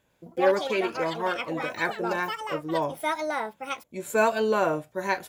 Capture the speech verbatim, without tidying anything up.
barricaded your heart in the aftermath of loss. You fell in love, perhaps. You fell in love, perhaps